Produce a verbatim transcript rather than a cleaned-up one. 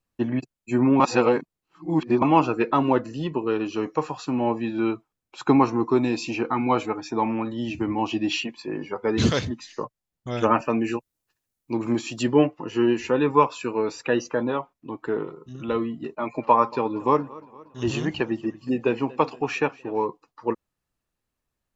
Et lui, Dumont, c'est vrai. Ouh, c'était vraiment, j'avais un mois de libre et j'avais pas forcément envie de. Parce que moi, je me connais, si j'ai un mois, je vais rester dans mon lit, je vais manger des chips et je vais regarder Netflix, tu vois. Je vais Ouais. rien faire de mes jours. Donc, je me suis dit, bon, je, je suis allé voir sur euh, Skyscanner, donc euh, Mhm. là où il y a un comparateur de vol, et j'ai vu Mhm. qu'il y avait des billets d'avion pas trop chers pour, euh, pour